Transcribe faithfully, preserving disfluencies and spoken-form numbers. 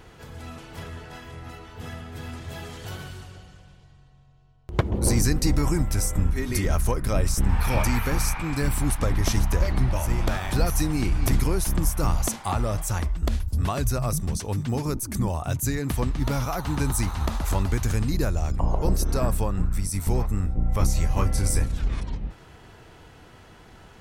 Sie sind die berühmtesten, Pelé, die erfolgreichsten, Kroos, die Besten der Fußballgeschichte, Platini, die größten Stars aller Zeiten. Malte Asmus und Moritz Knorr erzählen von überragenden Siegen, von bitteren Niederlagen und davon, wie sie wurden, was sie heute sind.